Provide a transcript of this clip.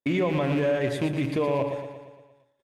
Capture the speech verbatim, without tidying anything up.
io manderei subito